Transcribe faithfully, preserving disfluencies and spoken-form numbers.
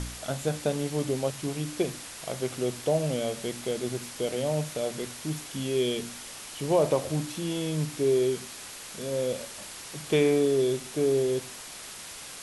un certain niveau de maturité avec le temps et avec euh, les expériences, avec tout ce qui est, tu vois, ta routine, tes, euh, tes, tes,